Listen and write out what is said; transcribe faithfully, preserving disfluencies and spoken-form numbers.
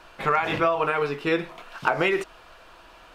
karate belt when I was a kid. I made it